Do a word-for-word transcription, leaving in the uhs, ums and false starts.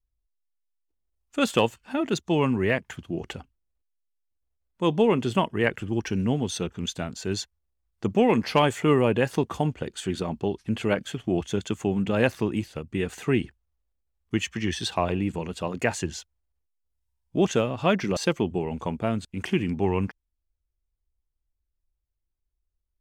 First off, how does boron react with water? Well, boron does not react with water in normal circumstances. The boron trifluoride ethyl complex, for example, interacts with water to form diethyl ether, B F three, which produces highly volatile gases. Water hydrolyzes several boron compounds, including boron.